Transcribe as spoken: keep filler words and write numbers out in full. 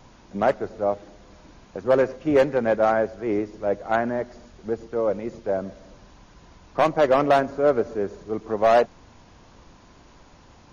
and Microsoft, as well as key Internet I S Vs like I N E X, Visto, and Eastem, Compaq Online Services will provide